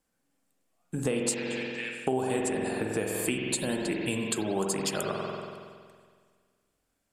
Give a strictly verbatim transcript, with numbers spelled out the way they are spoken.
They turned their foreheads and had their feet turned in towards each other.